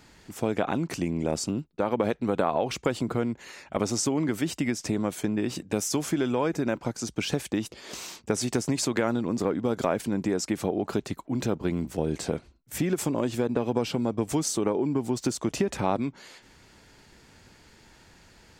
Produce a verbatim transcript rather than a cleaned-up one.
Folge anklingen lassen. Darüber hätten wir da auch sprechen können. Aber es ist so ein gewichtiges Thema, finde ich, das so viele Leute in der Praxis beschäftigt, dass ich das nicht so gerne in unserer übergreifenden D S G V O-Kritik unterbringen wollte. Viele von euch werden darüber schon mal bewusst oder unbewusst diskutiert haben.